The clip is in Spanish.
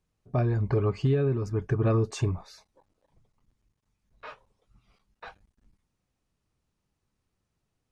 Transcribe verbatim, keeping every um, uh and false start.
Paleontología de los vertebrados chinos.